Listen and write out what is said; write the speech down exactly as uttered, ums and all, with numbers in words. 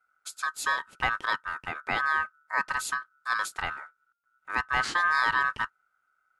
Мстецы в контрактной кампании отрасль иностранной. В отношении рынка